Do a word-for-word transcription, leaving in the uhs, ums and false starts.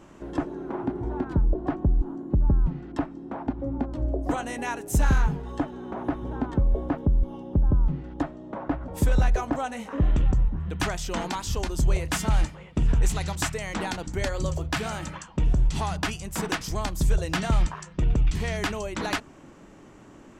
Running out of time. Feel like I'm running. The pressure on my shoulders weigh a ton. It's like I'm staring down the barrel of a gun. Heart beating to the drums, feeling numb. Paranoid like